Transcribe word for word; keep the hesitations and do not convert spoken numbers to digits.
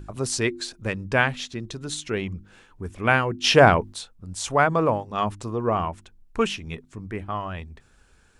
The six then dashed into the stream with loud shouts and swam along after the raft, pushing it from behind.